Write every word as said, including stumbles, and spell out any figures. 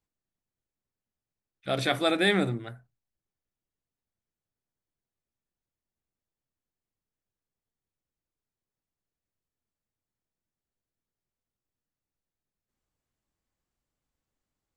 Çarşaflara değmedin mi?